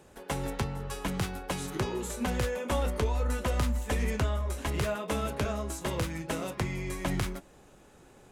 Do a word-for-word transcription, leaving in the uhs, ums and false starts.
С грустным аккордом финал я бокал свой допил.